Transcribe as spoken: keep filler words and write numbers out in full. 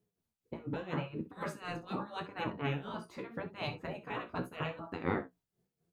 embodying versus what we're looking at now is two different things. And he kind of puts that out there.